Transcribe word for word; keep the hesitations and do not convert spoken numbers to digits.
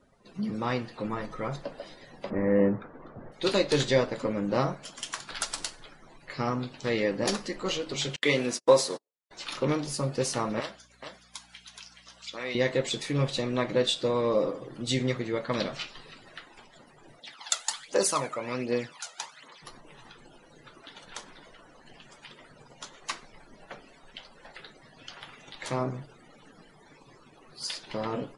nie Mine, tylko Minecraft. Yy, tutaj też działa ta komenda cam p jeden, tylko że troszeczkę inny sposób. Komendy są te same. Przynajmniej jak ja przed chwilą chciałem nagrać, to dziwnie chodziła kamera. Te same komendy. Cam start